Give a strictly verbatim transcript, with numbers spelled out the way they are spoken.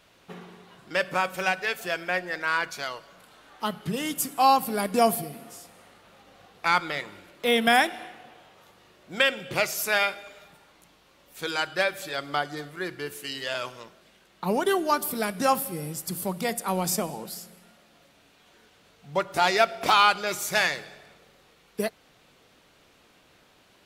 Me pa Philadelphia men na achel. I plead to all Philadelphians. Amen. Amen. Mem pese Philadelphia ma yevre be fi ho. I wouldn't want Philadelphians to forget ourselves. But I partner say